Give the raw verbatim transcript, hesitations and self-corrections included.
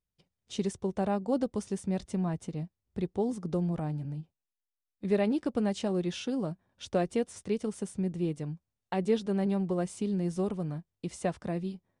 Через полтора года после смерти матери приполз к дому раненый. Вероника поначалу решила, что отец встретился с медведем, одежда на нем была сильно изорвана и вся в крови,